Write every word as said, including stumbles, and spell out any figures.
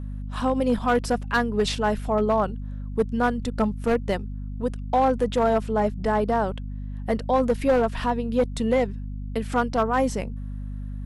How many hearts of anguish lie forlorn, with none to comfort them, with all the joy of life died out, and all the fear of having yet to live in front arising.